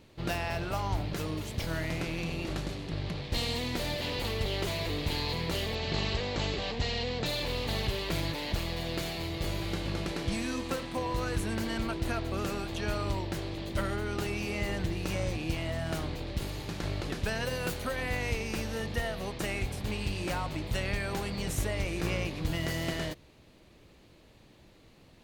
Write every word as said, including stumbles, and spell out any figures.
That long blues train. You put poison in my cup of joe early in the A M. You better pray the devil takes me. I'll be there when you say amen.